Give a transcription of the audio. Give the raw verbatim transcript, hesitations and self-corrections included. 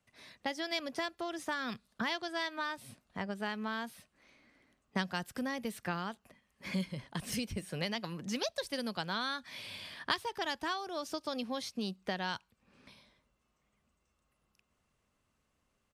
ラジオネームチャンポールさん、おはようございます。おはようございます。なんか暑くないですか？暑いですね。なんかジメッとしてるのかな。朝からタオルを外に干しに行ったら